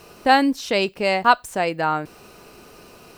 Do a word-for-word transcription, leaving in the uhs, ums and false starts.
Turn shaker upside down.